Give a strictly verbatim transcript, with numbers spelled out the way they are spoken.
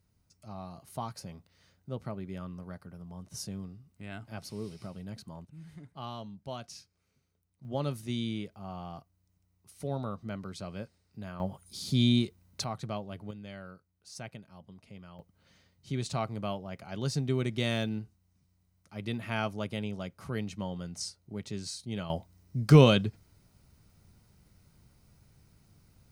uh, Foxing. They'll probably be on the record of the month soon. Yeah. Absolutely, probably next month. um, but one of the uh, former members of it now, he talked about like when their second album came out, he was talking about like, I listened to it again. I didn't have like any like cringe moments, which is, you know, good.